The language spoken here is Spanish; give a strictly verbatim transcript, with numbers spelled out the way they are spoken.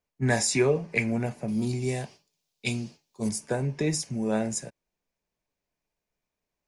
Nació en una familia en constantes mudanzas.